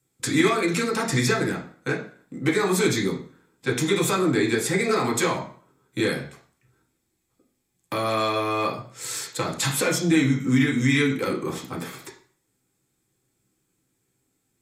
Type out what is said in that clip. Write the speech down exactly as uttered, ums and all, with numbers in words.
이왕 이렇게 해서 다 드리자, 그냥. 예? 몇 개 남았어요, 지금? 자, 두 개도 쌌는데, 이제 세 개가 남았죠? 예. 아, 자, 찹쌀 순대 위력, 위력, 아, 안 돼.